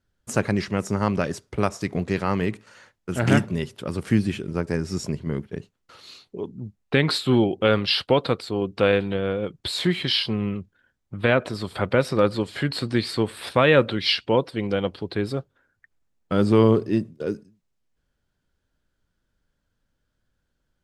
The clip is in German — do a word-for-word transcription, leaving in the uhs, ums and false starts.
Da kann die Schmerzen haben, da ist Plastik und Keramik. Das Aha. geht nicht. Also physisch sagt er, es ist nicht möglich. Denkst du, ähm, Sport hat so deine psychischen Werte so verbessert? Also fühlst du dich so freier durch Sport wegen deiner Prothese? Also, ich,